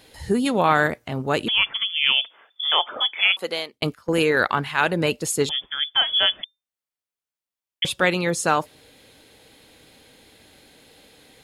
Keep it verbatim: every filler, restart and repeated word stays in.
who you are and what you confident and clear on how to make decisions. Spreading yourself